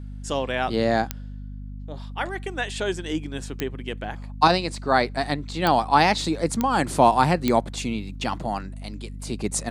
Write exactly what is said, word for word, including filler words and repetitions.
sold out. Yeah. I reckon that shows an eagerness for people to get back. I think it's great. And, and do you know what? I actually, it's my own fault. I had the opportunity to jump on and get the tickets, and